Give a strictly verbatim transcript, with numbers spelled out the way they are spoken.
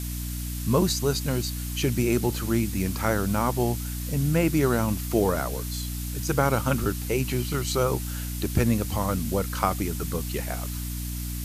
Most listeners should be able to read the entire novel in maybe around four hours. It's about one hundred pages or so, depending upon what copy of the book you have.